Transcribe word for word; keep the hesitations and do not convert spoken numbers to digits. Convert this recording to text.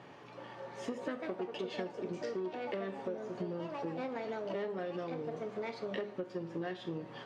Sister publications include Air Forces Monthly, Airliner One, Airport International,